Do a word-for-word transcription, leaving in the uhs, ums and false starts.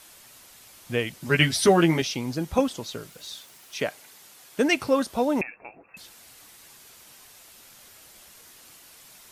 They reduced sorting machines and postal service. Check. Then they closed polling